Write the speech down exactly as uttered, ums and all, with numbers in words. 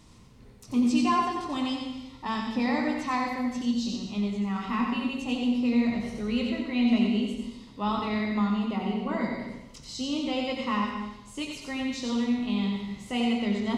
In two thousand twenty, um, Kara retired from teaching and is now happy to be taking care of three of her grandbabies while their mommy and daddy work. She and David have six grandchildren and say that there's nothing